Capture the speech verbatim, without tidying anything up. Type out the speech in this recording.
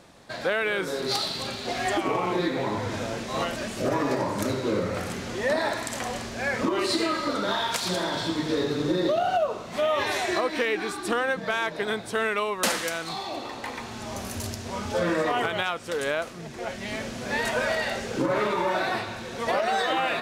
There it is. One big one. One one right there. Yeah. Who's here for the back smash we did in the video? Okay, just turn it back and then turn it over again. And now turn it. Yep. Right, right.